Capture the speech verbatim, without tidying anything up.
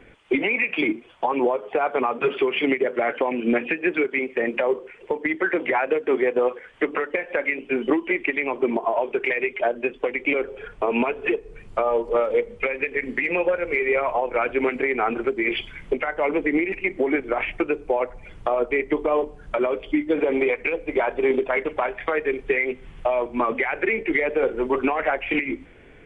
Immediately on WhatsApp and other social media platforms, messages were being sent out for people to gather together to protest against this brutal killing of the of the cleric at this particular uh, masjid uh, uh, present in Bhimavaram area of Rajahmundry in Andhra Pradesh. In fact, almost immediately police rushed to the spot. Uh, they took out uh, loudspeakers and they addressed the gathering. They tried to pacify them, saying uh, gathering together would not actually